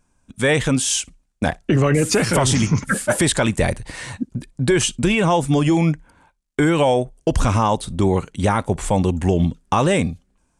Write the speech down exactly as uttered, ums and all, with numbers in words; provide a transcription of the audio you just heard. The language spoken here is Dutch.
wegens nou, ik wou net zeggen. Facili- fiscaliteiten. Dus drie komma vijf miljoen euro opgehaald door Jacob van der Blom alleen.